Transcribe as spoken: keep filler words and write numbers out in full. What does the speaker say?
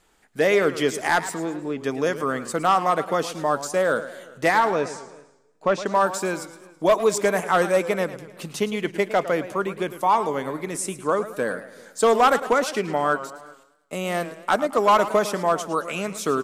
They are just absolutely delivering. So not a lot of question marks there. Dallas, question mark says, what was going to, are they going to continue to pick up a pretty good following? Are we going to see growth there? So a lot of question marks, and I think a lot of question marks were answered